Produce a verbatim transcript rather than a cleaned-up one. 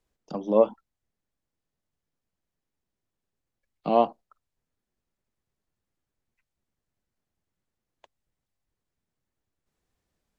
الله. اه.